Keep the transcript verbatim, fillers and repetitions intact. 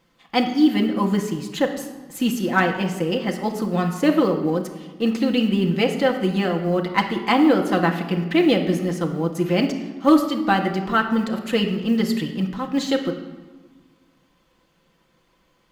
And even overseas trips. C C I S A has also won several awards, including the Investor of the Year award at the annual South African Premier Business Awards event hosted by the Department of Trade and Industry in partnership with